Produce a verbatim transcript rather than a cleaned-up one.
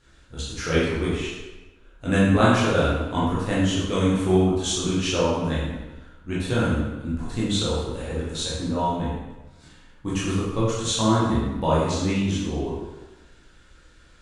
as the traitor wished, and then Blanchardin, on pretence of going forward to salute Charlemagne, returned and put himself at the head of the Second Army, which was the post assigned him by his liege lord.